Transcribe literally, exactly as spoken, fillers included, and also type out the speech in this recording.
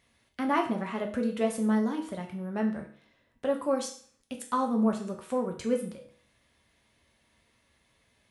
And I've never had a pretty dress in my life that I can remember. But of course, it's all the more to look forward to, isn't it?